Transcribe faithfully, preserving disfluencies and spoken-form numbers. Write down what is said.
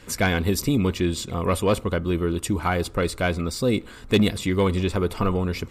this guy on his team, which is uh, Russell Westbrook, I believe, are the two highest priced guys on the slate, then yes, you're going to just have a ton of ownership